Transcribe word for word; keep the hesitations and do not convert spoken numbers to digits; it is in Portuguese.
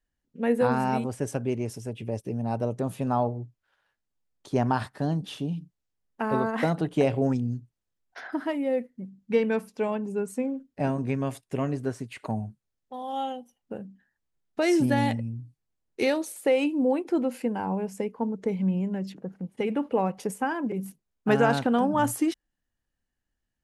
Mas eu Ah, vi. você saberia se você tivesse terminado. Ela tem um final que é marcante pelo Ah, tanto que é ruim. ai, é Game of Thrones, assim? É um Game of Thrones da sitcom. Nossa. Pois é, Sim. eu sei muito do final, eu sei como termina, tipo assim, sei do plot, sabe? Mas eu acho Ah, que eu tá. não assisti.